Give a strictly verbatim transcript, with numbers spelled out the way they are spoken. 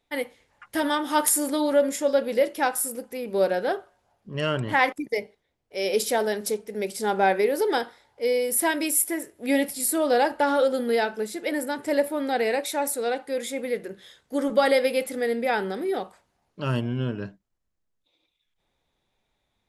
Hani tamam, haksızlığa uğramış olabilir ki haksızlık değil bu arada. Yani Herkese e, eşyalarını çektirmek için haber veriyoruz ama e, sen bir site yöneticisi olarak daha ılımlı yaklaşıp en azından telefonla arayarak şahsi olarak görüşebilirdin. Grubu aleve getirmenin bir anlamı yok. aynen öyle.